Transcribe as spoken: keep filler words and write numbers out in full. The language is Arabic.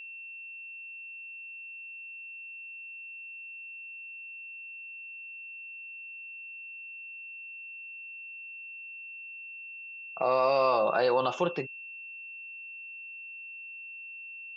اه ايوه، نافوره.